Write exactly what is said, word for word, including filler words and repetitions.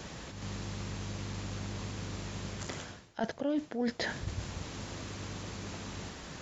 открой пульт